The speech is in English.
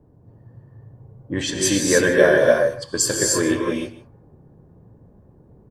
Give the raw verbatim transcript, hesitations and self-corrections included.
You should see the other guy, specifically